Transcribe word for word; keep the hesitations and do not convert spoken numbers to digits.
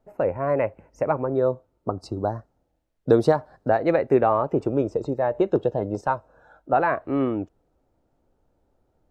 phẩy hai này sẽ bằng bao nhiêu? Bằng trừ ba. Đúng chưa? Đấy, như vậy từ đó thì chúng mình sẽ suy ra tiếp tục cho thầy như sau. Đó là um,